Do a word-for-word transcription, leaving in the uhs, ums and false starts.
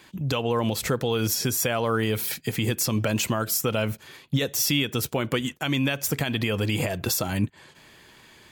double or almost triple his, his salary if, if he hits some benchmarks that I've yet to see at this point. But I mean, that's the kind of deal that he had to sign.